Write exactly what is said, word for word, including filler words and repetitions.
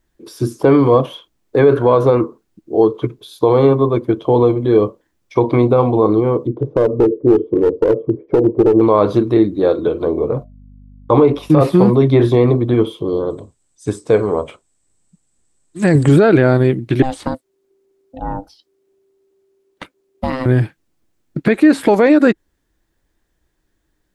Sistemi var. Evet, bazen o Türk Slovanya'da da kötü olabiliyor. Çok midem bulanıyor. iki saat bekliyorsun mesela. Çünkü çok durumun acil değil diğerlerine göre. Ama iki Hı saat hı. sonunda gireceğini biliyorsun yani. Sistemi var. E, güzel yani biliyorsun. Evet. Yani. Peki Slovenya'da